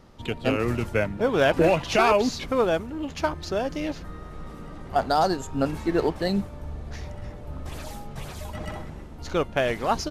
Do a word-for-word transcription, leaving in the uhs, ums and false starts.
Get a hold of them. Who are them? Watch out! Who are them little chaps there, Dave? Uh, nah, they're just nunky little thing. He's got a pair of glasses.